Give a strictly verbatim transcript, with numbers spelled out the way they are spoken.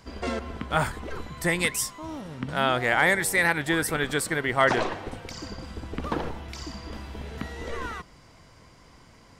Ugh, dang it. Oh, okay, I understand how to do this when it's just gonna be hard to...